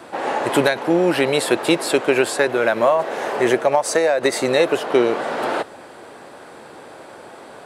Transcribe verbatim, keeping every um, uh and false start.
Et tout d'un coup, j'ai mis ce titre, Ce que je sais de la mort, et j'ai commencé à dessiner parce que